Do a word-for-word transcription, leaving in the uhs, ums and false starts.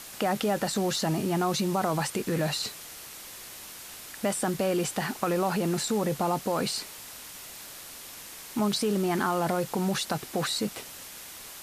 Kää kieltä suussani ja nousin varovasti ylös. Vessan peilistä oli lohjennut suuri pala pois. Mun silmien alla roikku mustat pussit.